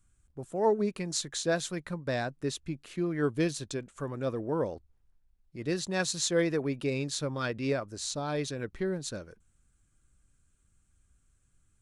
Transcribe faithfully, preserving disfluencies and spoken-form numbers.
Before we can successfully combat this peculiar visitant from another world, it is necessary that we gain some idea of the size and appearance of it.